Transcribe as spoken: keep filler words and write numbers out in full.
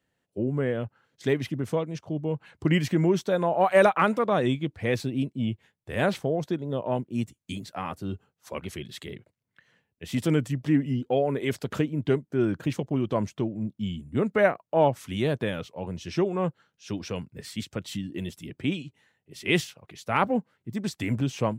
romaer, slaviske befolkningsgrupper, politiske modstandere og alle andre, der ikke passede ind i deres forestillinger om et ensartet folkefællesskab. Nazisterne de blev i årene efter krigen dømt ved krigsforbryderdomstolen i Nürnberg, og flere af deres organisationer, såsom nazistpartiet N S D A P, S S og Gestapo, ja, de blev stemplet som